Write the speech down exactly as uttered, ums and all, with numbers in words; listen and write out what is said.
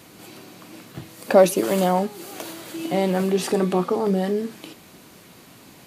car seat right now, and I'm just gonna buckle him in.